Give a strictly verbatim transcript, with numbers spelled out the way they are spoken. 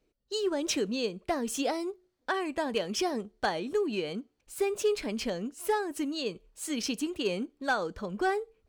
一碗扯面大西安，二大梁上白鹿原，三千传承臊子面，四世经典老潼关，